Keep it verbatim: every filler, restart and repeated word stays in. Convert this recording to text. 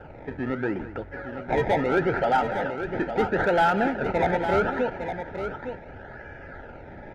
Benedetto. Alessandro, questo è salame. Questo è salame, salame fresco, salame fresco.